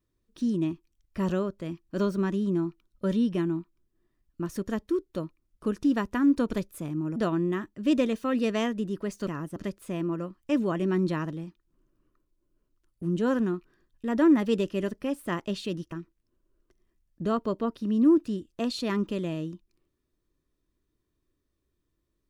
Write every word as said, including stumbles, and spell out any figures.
chine, carote, rosmarino, origano, ma soprattutto coltiva tanto prezzemolo. La donna vede le foglie verdi di questo casa prezzemolo e vuole mangiarle. Un giorno la donna vede che l'orchestra esce di casa. Dopo pochi minuti esce anche lei.